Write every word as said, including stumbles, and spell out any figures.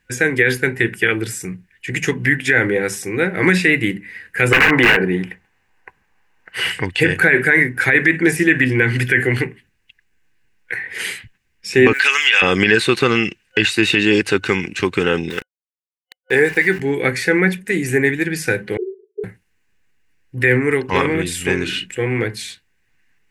sen gerçekten tepki alırsın. Çünkü çok büyük cami aslında ama şey değil. Kazanan bir yer değil. Hep Okey. kay kay- kaybetmesiyle bilinen bir takım. Şey, Bakalım ya, Minnesota'nın eşleşeceği takım çok önemli. evet aga, bu akşam maç bir de izlenebilir bir saatte. Denver Oklahoma Harbi maçı son, izlenir. son maç.